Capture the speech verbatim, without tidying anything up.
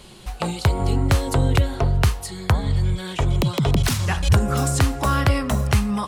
đã từng khó xuyên qua đêm một tình mộng